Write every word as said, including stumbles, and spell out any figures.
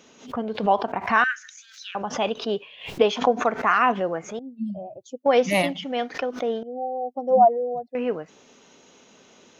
quando tu volta pra casa, assim, que é uma série que deixa confortável, assim, é tipo esse é. sentimento que eu tenho quando eu olho o One Tree Hill.